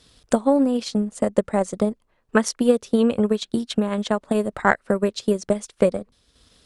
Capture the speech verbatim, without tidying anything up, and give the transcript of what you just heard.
"The whole nation," said the president, "must be a team in which each man shall play the part for which he is best fitted."